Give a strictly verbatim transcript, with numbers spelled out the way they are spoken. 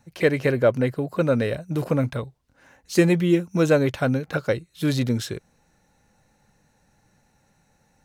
खेर-खेर गाबनायखौ खोनानाया दुखुनांथाव, जेन बियो मोजाङै थानो थाखाय जुजिदोंसो।